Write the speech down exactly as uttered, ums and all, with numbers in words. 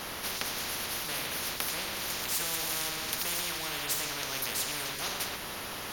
So maybe you want to just think of it like this. You're